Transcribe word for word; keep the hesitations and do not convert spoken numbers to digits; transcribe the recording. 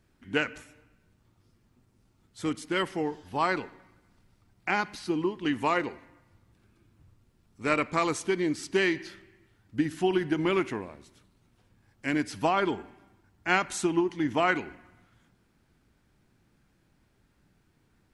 depth. So it's therefore vital, absolutely vital, that a Palestinian state be fully demilitarized. And it's vital, absolutely vital,